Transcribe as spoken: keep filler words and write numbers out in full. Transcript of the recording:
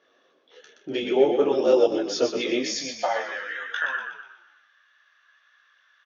The orbital elements of the A C binary are current.